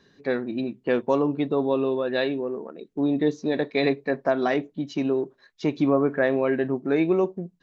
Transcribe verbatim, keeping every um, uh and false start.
একটা ই- কে- কলঙ্কিত বলো বা যাই বলো, মানে খুব ইন্টারেস্টিং একটা ক্যারেক্টার, তার লাইফ কি ছিল, সে কিভাবে ক্রাইম ওয়ার্ল্ডে ঢুকলো, এইগুলো খুব